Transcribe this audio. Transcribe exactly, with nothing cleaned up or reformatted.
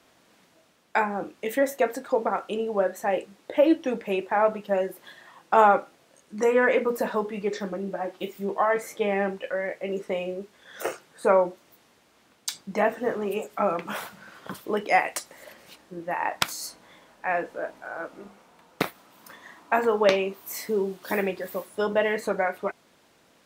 um, if you're skeptical about any website, pay through PayPal, because uh, they are able to help you get your money back if you are scammed or anything. So definitely um, look at that as a, um, as a way to kind of make yourself feel better. So that's what